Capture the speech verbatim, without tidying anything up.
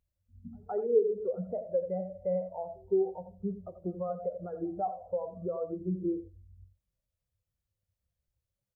Are you ready to accept the death stare or scowl of disapproval that might result from your using it?